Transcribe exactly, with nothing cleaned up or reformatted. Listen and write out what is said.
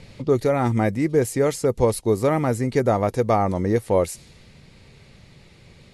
دکتر احمدی، بسیار سپاسگزارم از اینکه دعوت برنامه فارسی